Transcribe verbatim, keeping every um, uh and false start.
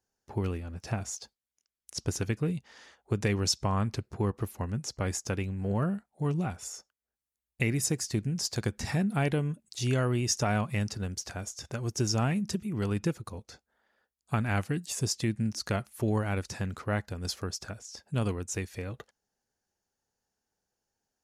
poorly on a test? Specifically, would they respond to poor performance by studying more or less? eighty-six students took a ten-item G R E-style antonyms test that was designed to be really difficult. On average, the students got four out of ten correct on this first test. In other words, they failed.